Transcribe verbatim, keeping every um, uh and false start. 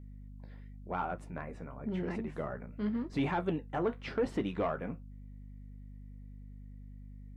Wow, that's nice, an electricity nice. garden. Mm-hmm. So you have an electricity garden.